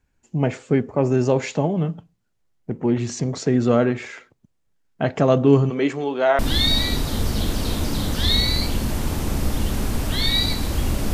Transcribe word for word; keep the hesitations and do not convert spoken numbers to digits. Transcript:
Mas foi por causa da exaustão, né? Depois de cinco, seis horas, aquela dor no mesmo lugar.